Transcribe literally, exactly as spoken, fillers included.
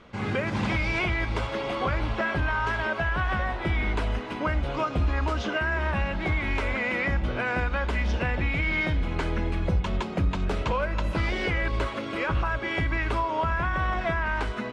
بتجيب وانت اللي على بالي، وان كنت مش غالي يبقى مفيش غاليين، وتسيب يا حبيبي